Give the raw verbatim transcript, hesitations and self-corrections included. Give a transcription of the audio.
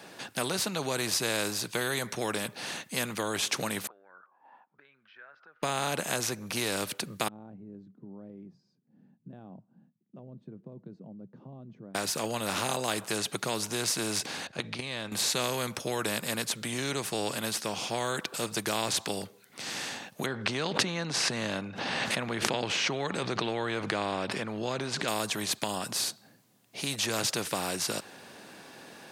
Now listen to what he says, very important, in verse twenty-four. Being justified as a gift by his grace. Now, I want you to focus on the contrast. I wanted to highlight this because this is, again, so important, and it's beautiful, and it's the heart of the gospel. We're guilty in sin, and we fall short of the glory of God. And what is God's response? He justifies us.